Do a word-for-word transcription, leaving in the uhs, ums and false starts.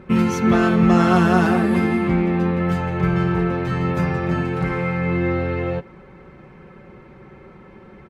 ease my mind.